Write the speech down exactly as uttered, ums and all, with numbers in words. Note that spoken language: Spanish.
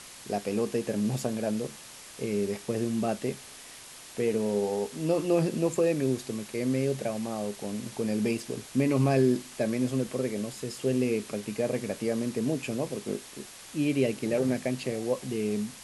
la pelota y terminó sangrando eh, después de un bate. Pero no, no, no fue de mi gusto, me quedé medio traumado con, con el béisbol. Menos mal, también es un deporte que no se suele practicar recreativamente mucho, ¿no? Porque ir y alquilar una cancha de, de